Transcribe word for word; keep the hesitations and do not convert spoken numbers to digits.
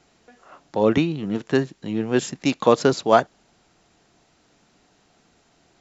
Poly university courses what